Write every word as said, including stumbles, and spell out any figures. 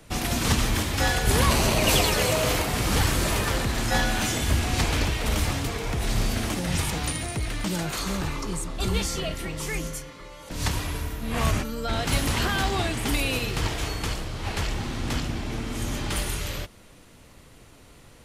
Initiate retreat! Your blood empowers me!